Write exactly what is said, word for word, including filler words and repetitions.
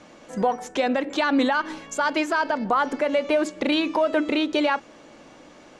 Box के अंदर क्या मिला, साथ ही साथ अब बात कर लेते हैं उस ट्री को। तो ट्री के लिए आप